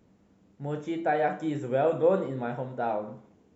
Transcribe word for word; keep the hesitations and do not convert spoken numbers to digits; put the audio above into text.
Mochi Taiyaki is well known in my hometown